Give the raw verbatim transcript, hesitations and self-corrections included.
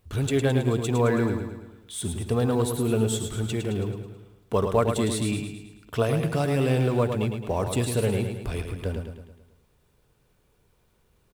శుభ్రం చేయడానికి వచ్చిన వాళ్ళు సున్నితమైన వస్తువులను శుభ్రం చేయడంలో పొరపాటు చేసి క్లయింట్ కార్యాలయంలో వాటిని పాడు చేస్తారని భయపడ్డాను.